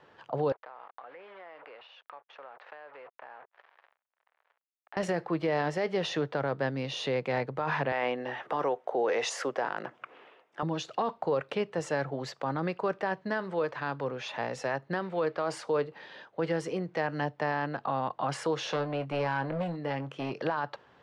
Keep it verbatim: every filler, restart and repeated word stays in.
volt a, a lényeg és kapcsolatfelvétel. Ezek ugye az Egyesült Arab Emírségek, Bahrein, Marokkó és Szudán. Na most akkor, kétezer-húszban, amikor tehát nem volt háborús helyzet, nem volt az, hogy, hogy az interneten, a, a social médián mindenki lát